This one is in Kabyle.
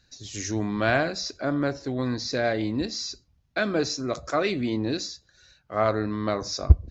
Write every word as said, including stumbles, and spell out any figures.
Tjumma-s ama s twensa-ines ama s leqrib-ines ɣer lmersa.